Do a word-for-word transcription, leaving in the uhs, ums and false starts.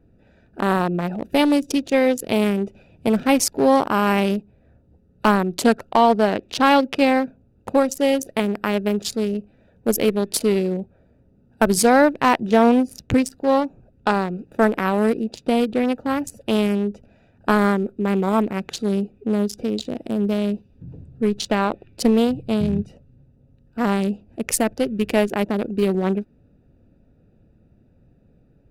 Uh, my whole family's teachers, and in high school I um, took all the childcare courses, and I eventually was able to observe at Jones Preschool um, for an hour each day during a class, and um, my mom actually knows Tasia, and they reached out to me, and I accepted because I thought it would be a wonderful